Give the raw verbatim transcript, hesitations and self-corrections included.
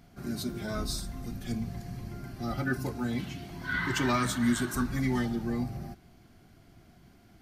is it has the ten, uh, one hundred foot range, which allows you to use it from anywhere in the room.